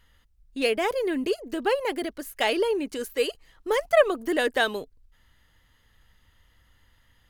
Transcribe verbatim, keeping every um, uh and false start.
ఎడారి నుండి దుబాయ్ నగరపు స్కైలైన్ని చూస్తే మంత్రముగ్ధులవుతాము.